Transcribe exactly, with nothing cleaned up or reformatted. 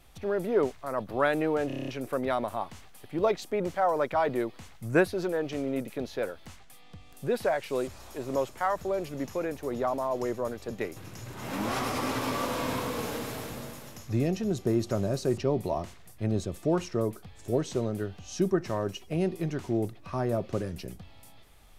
review on a brand new engine from Yamaha. If you like speed and power like I do, this is an engine you need to consider. This actually is the most powerful engine to be put into a Yamaha Wave Runner to date. The engine is based on the S H O block and is a four-stroke, four-cylinder, supercharged and intercooled high-output engine.